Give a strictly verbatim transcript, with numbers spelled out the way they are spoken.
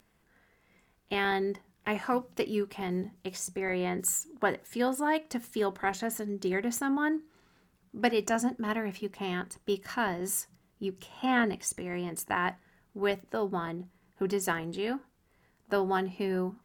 And I hope that you can experience what it feels like to feel precious and dear to someone, but it doesn't matter if you can't, because you can experience that with the one who designed you, the one who